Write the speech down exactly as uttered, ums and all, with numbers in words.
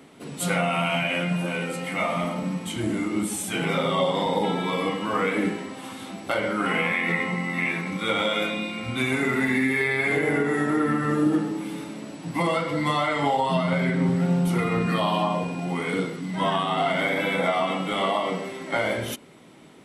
The time has come to celebrate and ring in the new year. But my wife took off with my hound dog and